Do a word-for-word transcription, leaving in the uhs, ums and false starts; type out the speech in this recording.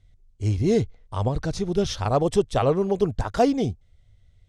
এই রে, আমার কাছে বোধহয় সারা বছর চালানোর মতো টাকাই নেই।